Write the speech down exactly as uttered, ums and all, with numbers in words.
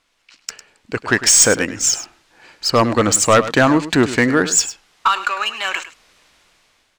the quick settings. So I'm going to swipe down with two fingers. Ongoing notification.